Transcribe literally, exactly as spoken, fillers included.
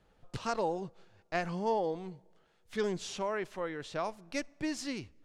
puddle at home feeling sorry for yourself. Get busy.